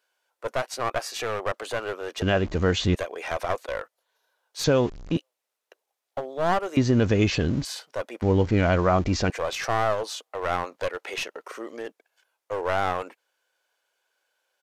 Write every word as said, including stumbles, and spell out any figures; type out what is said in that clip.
but that's not necessarily representative of the genetic diversity that we have out there. So a lot of these innovations that people were looking at around decentralized trials, around better patient recruitment, around